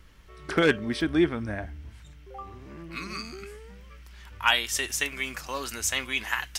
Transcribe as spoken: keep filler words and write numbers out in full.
Good. We should leave him there. Mm. I say the same green clothes and the same green hat.